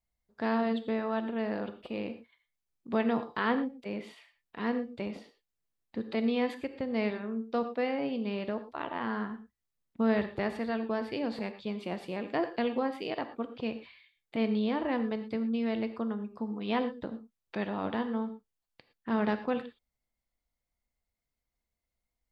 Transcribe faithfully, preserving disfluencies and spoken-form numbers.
Cada vez veo alrededor que, bueno, antes, antes, tú tenías que tener un tope de dinero para poderte hacer algo así. O sea, quien se hacía algo, algo así era porque tenía realmente un nivel económico muy alto, pero ahora no. Ahora cual,